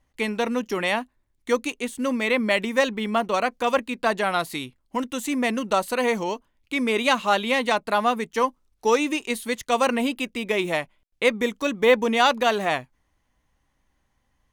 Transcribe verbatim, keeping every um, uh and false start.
ਕੇਂਦਰ ਨੂੰ ਚੁਣਿਆ ਕਿਉਂਕਿ ਇਸ ਨੂੰ ਮੇਰੇ ਮੈਡੀਵੈਲ ਬੀਮਾ ਦੁਆਰਾ ਕਵਰ ਕੀਤਾ ਜਾਣਾ ਸੀ। ਹੁਣ ਤੁਸੀਂ ਮੈਨੂੰ ਦੱਸ ਰਹੇ ਹੋ ਕਿ ਮੇਰੀਆਂ ਹਾਲੀਆ ਯਾਤਰਾਵਾਂ ਵਿੱਚੋਂ ਕੋਈ ਵੀ ਇਸ ਵਿੱਚ ਕਵਰ ਨਹੀਂ ਕੀਤੀ ਗਈ ਹੈ? ਇਹ ਬਿਲਕੁਲ ਬੇਬੁਨਿਆਦ ਗੱਲ ਹੈ।